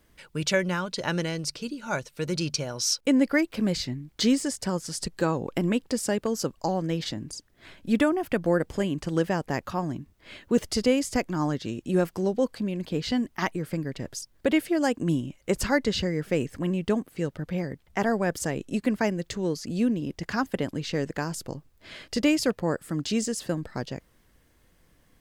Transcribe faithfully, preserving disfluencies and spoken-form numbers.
We turn now to M N N's Katie Harth for the details. In the Great Commission, Jesus tells us to go and make disciples of all nations. You don't have to board a plane to live out that calling. With today's technology, you have global communication at your fingertips. But if you're like me, it's hard to share your faith when you don't feel prepared. At our website, you can find the tools you need to confidently share the gospel. Today's report from Jesus Film Project.